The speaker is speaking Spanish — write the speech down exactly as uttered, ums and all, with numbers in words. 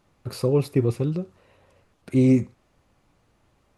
Dark Souls tipo Zelda. Y